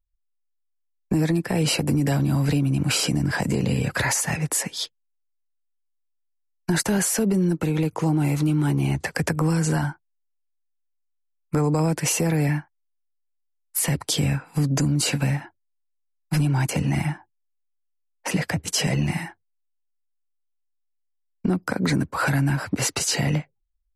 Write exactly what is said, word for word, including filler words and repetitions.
Наверняка еще до недавнего времени мужчины находили ее красавицей. Но что особенно привлекло мое внимание, так это глаза. Голубовато-серые, цепкие, вдумчивые, внимательные, слегка печальные. Но как же на похоронах без печали?